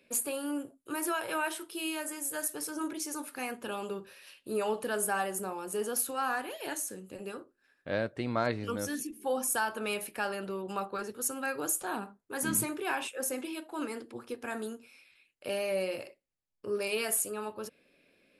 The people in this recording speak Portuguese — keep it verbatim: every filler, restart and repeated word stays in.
Mas tem, mas eu, eu acho que às vezes as pessoas não precisam ficar entrando em outras áreas, não. Às vezes a sua área é essa, entendeu? É, tem imagens, Não né? precisa se forçar também a ficar lendo uma coisa que você não vai gostar. Mas eu Uhum. sempre acho, eu sempre recomendo, porque pra mim é, ler assim é uma coisa.